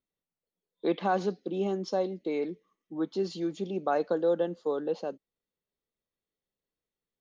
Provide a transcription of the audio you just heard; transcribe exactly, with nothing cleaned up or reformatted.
It has a prehensile tail, which is usually bicolored and furless at the end.